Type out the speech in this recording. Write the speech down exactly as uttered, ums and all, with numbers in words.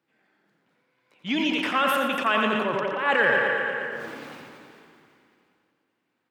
You need to constantly be climbing the corporate ladder.